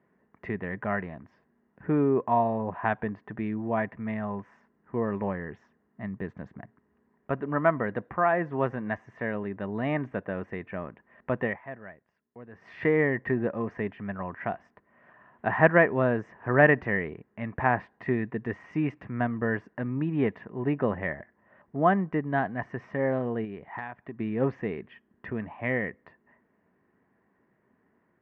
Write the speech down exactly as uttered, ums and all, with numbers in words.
to their guardians, who all happened to be white males who are lawyers and businessmen. But remember, the prize wasn't necessarily the lands that the Osage owned, but their head rights, or the share to the Osage Mineral Trust. A head right was hereditary and passed to the deceased member's immediate legal heir. One did not necessarily have to be Osage to inherit